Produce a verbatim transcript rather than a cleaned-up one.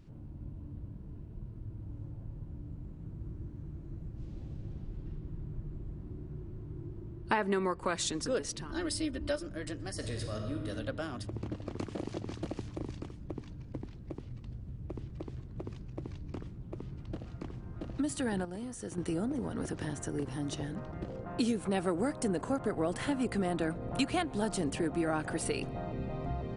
I have no more questions at this time. I received a dozen urgent messages while you dithered about. Mister Ananias isn't the only one with a pass to leave Henshan. You've never worked in the corporate world, have you, Commander? You can't bludgeon through bureaucracy.